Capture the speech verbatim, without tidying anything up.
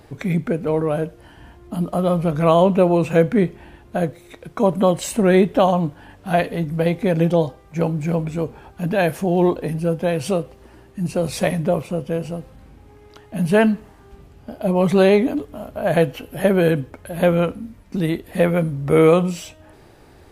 keep it all right. And, and on the ground I was happy. I got not straight down. I it make a little jump, jump, so, and I fall in the desert, in the sand of the desert. And then I was laying, I had heavy, heavily, heavy burns.